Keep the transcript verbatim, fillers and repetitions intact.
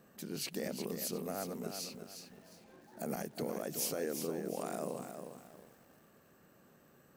to this Gamblers Anonymous, and I thought I'd say a little while